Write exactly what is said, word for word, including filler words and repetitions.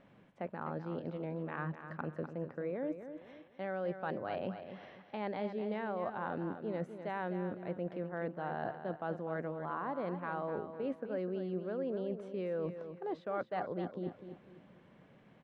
technology, engineering, math, concepts, and careers in a really fun way. And as you know, um, you know, STEM, I think you've heard the, the buzzword a lot, and how basically we really need to kind of shore up that leaky